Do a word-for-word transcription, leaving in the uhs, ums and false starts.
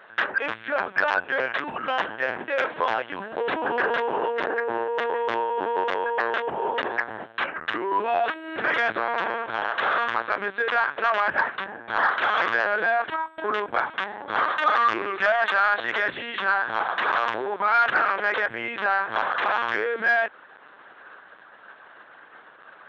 If you got the true love, then there for you. You are together. I'm in the dark now. I'm in the left. Cash, she gets shisha. Move on, make a pizza. Amen.